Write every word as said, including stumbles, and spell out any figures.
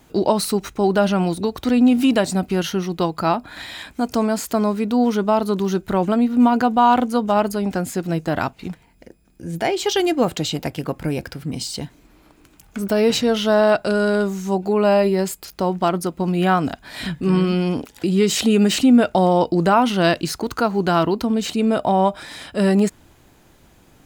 u osób po udarze mózgu, której nie widać na pierwszy rzut oka, natomiast stanowi duży, bardzo duży problem i wymaga bardzo, bardzo intensywnej terapii. Zdaje się, że nie było wcześniej takiego projektu w mieście. Zdaje się, że w ogóle jest to bardzo pomijane. Mhm. Jeśli myślimy o udarze i skutkach udaru, to myślimy o nie